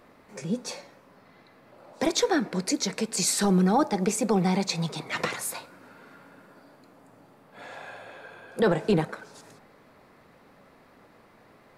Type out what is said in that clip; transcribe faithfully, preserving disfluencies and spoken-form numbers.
Tliť? Prečo mám pocit, že keď si so mnou, tak by si bol najradšej niekde na Marse? Dobre, inak.